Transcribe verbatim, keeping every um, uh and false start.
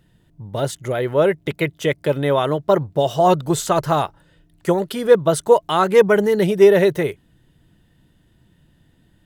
Bus driver ticket check करने वालों पर बहुत गुस्सा था क्योंकि वे बस को आगे बढ़ने नहीं दे रहे थे।